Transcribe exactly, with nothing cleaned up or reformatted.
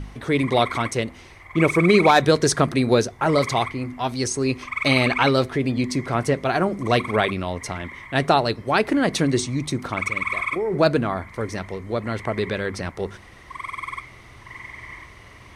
creating blog content. You know, for me, why I built this company was I love talking, obviously, and I love creating YouTube content, but I don't like writing all the time. And I thought, like, why couldn't I turn this YouTube content, that, or a webinar, for example. Webinar is probably a better example.